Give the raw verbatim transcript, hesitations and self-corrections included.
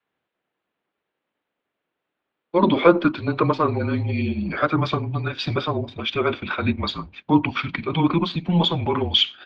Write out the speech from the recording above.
برضه حتة إن أنت مثلا يعني حتة مثلا إن أنا نفسي مثلا مثلا أشتغل في الخليج مثلا برضه في شركة أدوية كده، بس يكون مثلا بره مصر.